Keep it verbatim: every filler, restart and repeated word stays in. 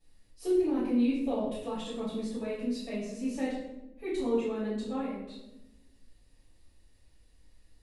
Something like a new thought flashed across Mister Waken's face as he said, "Who told you I meant to buy it?"